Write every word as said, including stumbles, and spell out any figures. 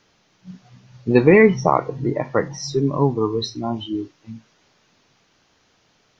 The very thought of the effort to swim over was nauseating.